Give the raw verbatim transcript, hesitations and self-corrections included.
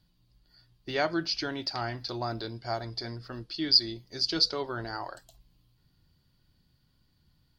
The average journey time to London Paddington from Pewsey is just over an hour.